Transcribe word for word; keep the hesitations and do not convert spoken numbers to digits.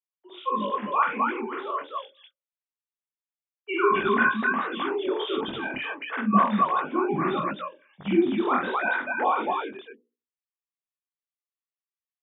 You understand why this is